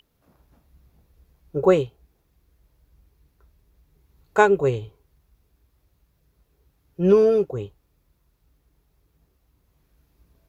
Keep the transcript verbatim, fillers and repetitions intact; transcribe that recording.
ngwe kangwe nungwe